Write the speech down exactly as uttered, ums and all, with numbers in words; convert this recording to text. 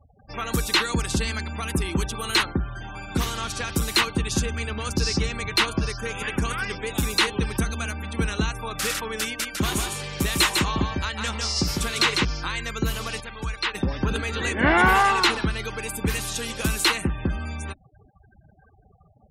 Smiling with your girl with a shame, I can probably tell you what you wanna know. Calling all shots from the coach to the shit, make the most of the game, make a toast to the quick, get the coach to the bitch, getting dipped. Then we talk about our future and our lives for a bit before we leave. Us, that's all I know. Trying to get it, I ain't never let nobody tell me where to fit it. With a major label, my nigga, but it's to business to show you can understand.